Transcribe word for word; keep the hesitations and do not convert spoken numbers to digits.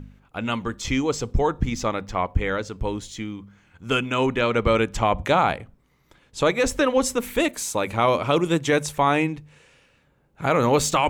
a number two, a support piece on a top pair, as opposed to the no doubt about it top guy. So I guess then what's the fix? Like how how do the Jets find, I don't know, a stopper